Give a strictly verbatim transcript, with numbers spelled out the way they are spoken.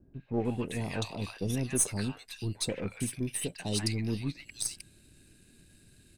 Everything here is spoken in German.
wurde er auch als Sänger bekannt und veröffentlichte eigene Musik.